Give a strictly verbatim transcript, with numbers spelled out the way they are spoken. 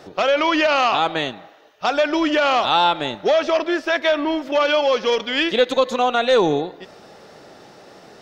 Alléluia. Amen. Alléluia. Amen. Aujourd'hui, ce que nous voyons aujourd'hui,